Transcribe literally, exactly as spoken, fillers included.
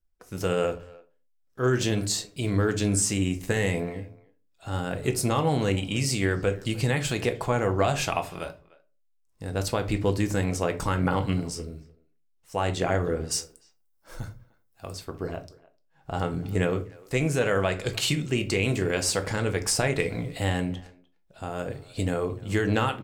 the urgent emergency thing, uh, it's not only easier, but you can actually get quite a rush off of it. Yeah, that's why people do things like climb mountains and fly gyros. That was for Brett. Um, you know, things that are like acutely dangerous are kind of exciting, and uh, you know, you're not